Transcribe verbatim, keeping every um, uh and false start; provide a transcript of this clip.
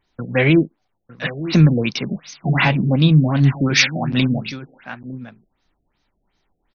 very assimilated, who had many non-Jewish family members.